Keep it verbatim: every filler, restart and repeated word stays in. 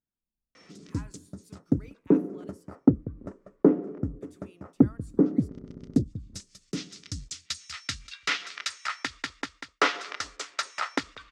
has some great athleticism between Terrence Ferguson.